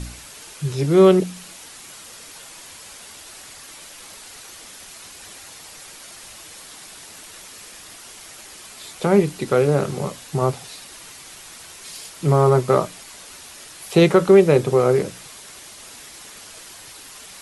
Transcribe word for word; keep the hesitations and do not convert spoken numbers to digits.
自分を、スタイルっていうかあれだよ、まあ、まあ、まあなんか、性格みたいなところあるよね。